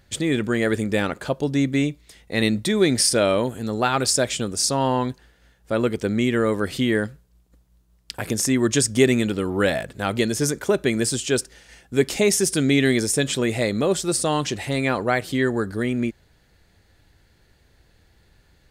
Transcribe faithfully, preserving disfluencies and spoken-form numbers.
Just needed to bring everything down a couple dB, and in doing so, in the loudest section of the song, if I look at the meter over here, I can see we're just getting into the red. Now again, this isn't clipping, this is just, the K-system metering is essentially, hey, most of the song should hang out right here where green meets